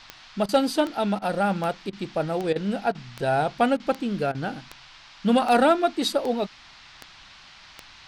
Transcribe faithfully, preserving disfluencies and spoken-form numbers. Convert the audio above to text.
Masansan ang maaramat iti panawen nga adda panagpatinggana. No maaramat ti sao nga